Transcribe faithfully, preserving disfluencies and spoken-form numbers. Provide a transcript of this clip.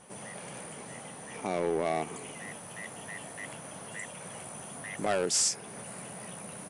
how uh, virus